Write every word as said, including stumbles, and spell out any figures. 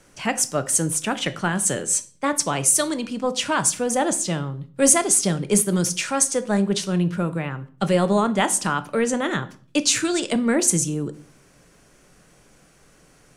textbooks and structure classes. That's why so many people trust Rosetta Stone. Rosetta Stone is the most trusted language learning program, available on desktop or as an app. It truly immerses you